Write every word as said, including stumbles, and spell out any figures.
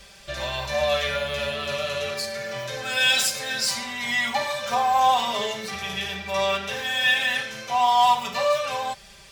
The highest, blessed is he who comes in the name of the Lord.